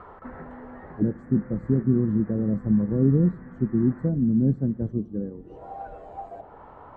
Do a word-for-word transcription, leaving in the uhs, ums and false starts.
L'extirpació quirúrgica de les hemorroides s'utilitza només en casos greus.